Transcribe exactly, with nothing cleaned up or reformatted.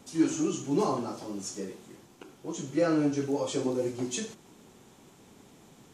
diyorsunuz, bunu anlatmanız gerekiyor. Onun için bir an önce bu aşamaları geçip